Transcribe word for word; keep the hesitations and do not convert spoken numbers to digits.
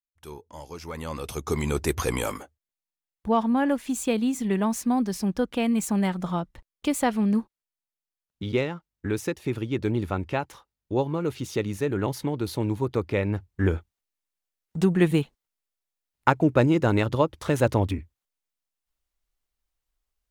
En rejoignant notre communauté premium. Wormhole officialise le lancement de son token et son airdrop. Que savons-nous? Hier, le sept février deux mille vingt-quatre, Wormhole officialisait le lancement de son nouveau token, le W, accompagné d'un airdrop très attendu.